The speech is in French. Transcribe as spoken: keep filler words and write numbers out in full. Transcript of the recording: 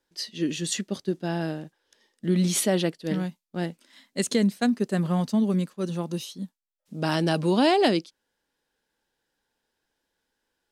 Je ne supporte pas le lissage actuel. Ouais. Ouais. Est-ce qu'il y a une femme que tu aimerais entendre au micro de genre de fille ? Bah, Anna Borel, avec